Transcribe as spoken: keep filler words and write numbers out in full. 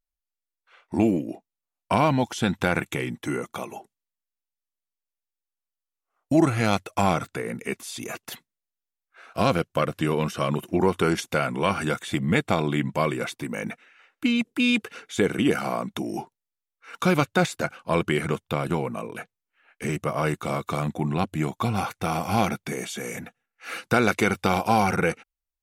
Luu, Aamoksen tärkein työkalu. Urheat aarteen etsijät. Aavepartio on saanut urotöistään lahjaksi metallin paljastimen. Piip, piip, se riehaantuu. Kaiva tästä, Alpi ehdottaa Joonalle. Eipä aikaakaan, kun lapio kalahtaa aarteeseen. Tällä kertaa aarre